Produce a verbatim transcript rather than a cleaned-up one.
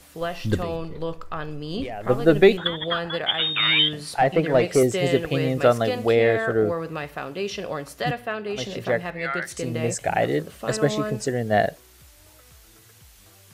flesh tone look on me. Yeah, probably the, the big be the one that I would use. I think like his his opinions on like where sort of or with my foundation or instead of foundation like if I'm having a good skin day. Misguided, especially one. Considering that